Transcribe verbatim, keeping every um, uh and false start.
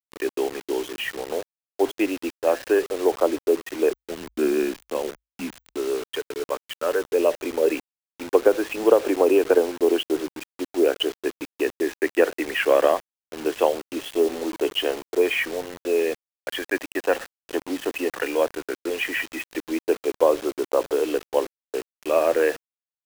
de două mii douăzeci și unu pot fi ridicate în localitățile unde s-au închis centre de vaccinare de la primării. Din păcate, singura primărie care nu dorește să distribuie aceste etichete este chiar Timișoara, unde s-au închis multe centre și unde aceste etichete ar trebui să fie preluate de dânsii și distribuite pe bază de tabele foarte clare